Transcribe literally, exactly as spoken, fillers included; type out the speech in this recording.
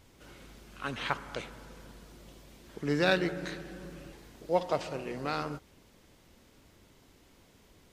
عن حقه. ولذلك وقف الإمام